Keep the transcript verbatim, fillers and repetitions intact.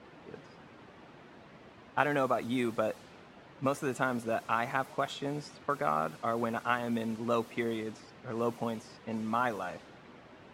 Yes. I don't know about you, but most of the times that I have questions for God are when I am in low periods or low points in my life.